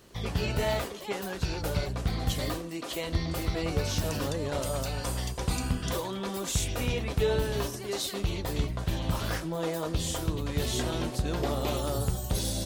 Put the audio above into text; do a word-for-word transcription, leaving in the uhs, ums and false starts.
Giderken acılar kendi kendime yaşamaya, donmuş bir gözyaşı gibi akmayan şu yaşantıma.